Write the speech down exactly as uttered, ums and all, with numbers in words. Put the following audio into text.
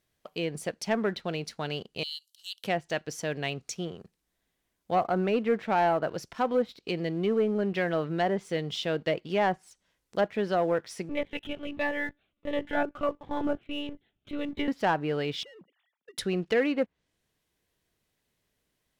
in September twenty twenty in podcast episode nineteen. While a major trial that was published in the New England Journal of Medicine showed that, yes, letrozole works significantly better than a drug called clomiphene to induce ovulation, between thirty to